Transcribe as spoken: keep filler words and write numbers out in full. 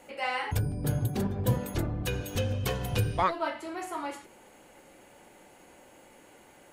तो बच्चों में समझ